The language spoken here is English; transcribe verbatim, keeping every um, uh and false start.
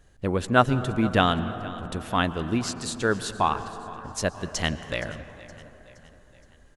There was nothing to be done but to find the least disturbed spot and set the tent there.